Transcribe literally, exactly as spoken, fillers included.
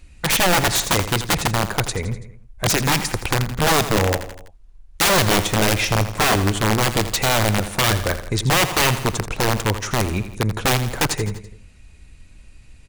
Brushing with a stick is better than cutting, as it makes the plant blood-raw. Air mutilation of bruise or ragged tearing of fibre is more harmful to plant or tree than clean cutting.